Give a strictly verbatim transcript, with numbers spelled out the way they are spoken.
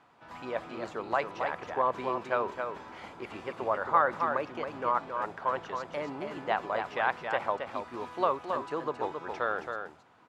P F Ds or life jackets while being towed. If you hit the water hard, you might get knocked unconscious and need that life jacket to help keep you afloat until the boat returns.